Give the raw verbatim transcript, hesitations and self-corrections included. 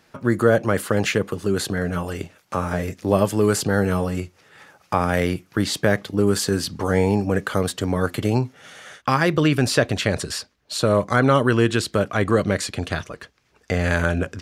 regret my friendship with Louis Marinelli. I love Louis Marinelli. I respect Louis's brain when it comes to marketing. I believe in second chances. So I'm not religious, but I grew up Mexican Catholic. And